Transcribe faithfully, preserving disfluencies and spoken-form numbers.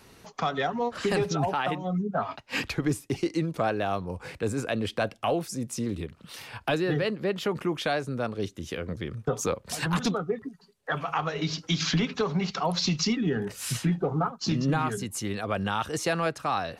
Palermo bin jetzt auch Taormina. Du bist in Palermo. Das ist eine Stadt auf Sizilien. Also nee. wenn, wenn schon klug scheißen, dann richtig irgendwie. So. So. Also Ach, du, wirklich, aber, aber ich, ich fliege doch nicht auf Sizilien. Ich fliege doch nach Sizilien. Nach Sizilien, aber nach ist ja neutral.